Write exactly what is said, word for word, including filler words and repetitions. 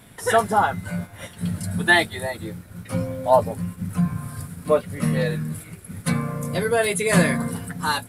Sometime. But thank you, thank you. Awesome. Much appreciated. Everybody together. Happy.